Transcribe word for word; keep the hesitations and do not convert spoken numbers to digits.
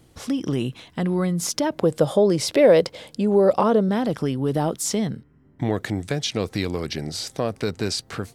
completely and were in step with the Holy Spirit, you were automatically without sin. More conventional theologians thought that this perfection